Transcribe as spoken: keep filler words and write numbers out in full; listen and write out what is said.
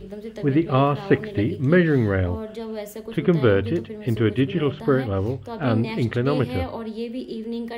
with the R sixty measuring rail to convert it into a digital spirit level and inclinometer.